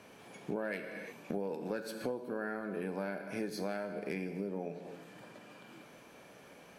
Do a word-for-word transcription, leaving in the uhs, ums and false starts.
Right. Well, let's poke around his lab a little.